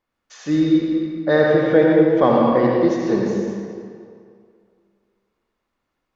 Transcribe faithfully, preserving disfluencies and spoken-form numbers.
See everything from a distance.